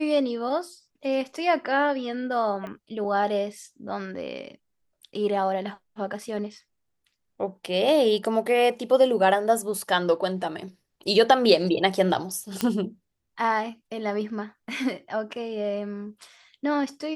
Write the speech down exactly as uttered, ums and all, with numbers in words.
bien, ¿y vos? Eh, estoy acá viendo mm, lugares donde ir ahora a las vacaciones. Ok, ¿y como qué tipo de lugar andas buscando? Cuéntame. Y yo también, bien, aquí andamos. Ah, en la misma. Ok, em, no, estoy